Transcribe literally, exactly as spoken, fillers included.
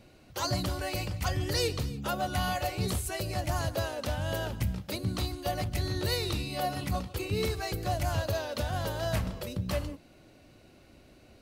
அலைநுரையை அள்ளி அவளாடை செய்யலாகாதா விண்மீன்களை கிள்ளி அதில் கொக்கி வைக்கலாகாதா